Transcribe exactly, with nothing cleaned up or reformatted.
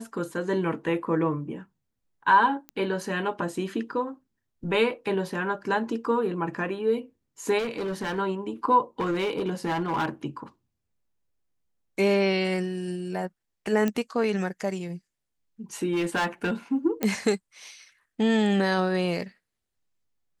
costas del norte de Colombia? A, el Océano Pacífico, B, el Océano Atlántico y el Mar Caribe, C, el Océano Índico o D, el Océano Ártico. El Atlántico y el Mar Caribe. Sí, exacto. Mm, a ver.